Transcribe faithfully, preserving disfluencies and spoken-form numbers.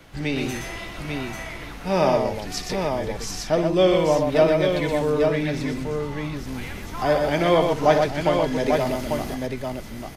Me, me. Oh, hello, I'm yelling at you for a reason. I, I know I would like to point the Medigon at